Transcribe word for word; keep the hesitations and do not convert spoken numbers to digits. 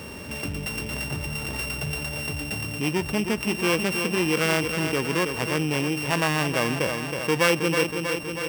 미국 켄터키주에서 십일 일어난 총격으로 다섯 명이 사망한 가운데 조 바이든 대통령